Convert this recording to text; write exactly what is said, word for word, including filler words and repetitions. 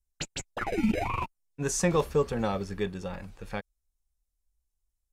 The single filter knob is a good design. The fact